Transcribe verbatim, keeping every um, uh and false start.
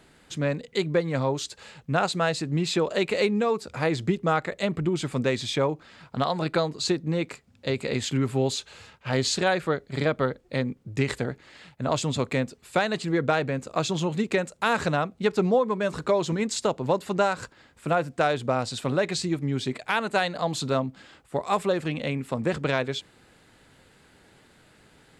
Ik ben je host. Naast mij zit Michel, a k a. Noot. Hij is beatmaker en producer van deze show. Aan de andere kant zit Nick, a k a. Sluurvos. Hij is schrijver, rapper en dichter. En als je ons al kent, fijn dat je er weer bij bent. Als je ons nog niet kent, aangenaam. Je hebt een mooi moment gekozen om in te stappen. Want vandaag, vanuit de thuisbasis van Legacy of Music aan het eind Amsterdam, voor aflevering één van Wegbereiders.